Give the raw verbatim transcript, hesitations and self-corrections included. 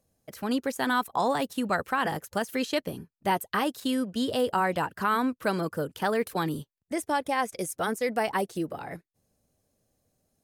twenty percent off all I Q Bar products plus free shipping. That's I Q B A R dot com, promo code Keller twenty. This podcast is sponsored by I Q Bar.